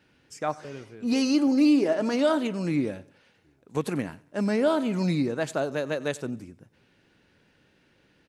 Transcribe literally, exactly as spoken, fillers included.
E a ironia, a maior ironia, vou terminar, a maior ironia desta, desta medida